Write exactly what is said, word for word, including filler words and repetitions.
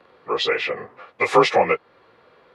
conversation. The first one that